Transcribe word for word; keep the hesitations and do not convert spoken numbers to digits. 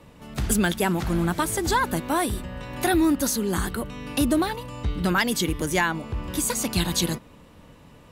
Smaltiamo con una passeggiata e poi tramonto sul lago. E domani? Domani ci riposiamo. Chissà se Chiara ci raggiunge.